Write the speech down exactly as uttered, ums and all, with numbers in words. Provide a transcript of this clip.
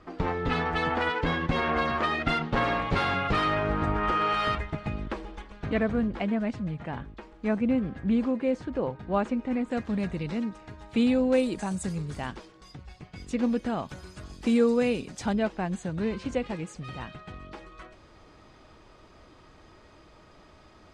여러분 안녕하십니까? 여기는 미국의 수도 워싱턴에서 보내드리는 브이오에이 방송입니다. 지금부터 브이오에이 저녁 방송을 시작하겠습니다.